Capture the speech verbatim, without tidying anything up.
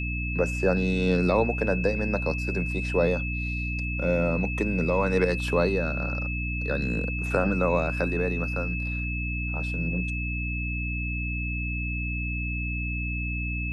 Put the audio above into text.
بس يعني اللي هو ممكن اتضايق منك او اتصدم فيك شوية. آه، ممكن اللي هو نبعد شوية، يعني فاهم اللي هو خلي بالي مثلا عشان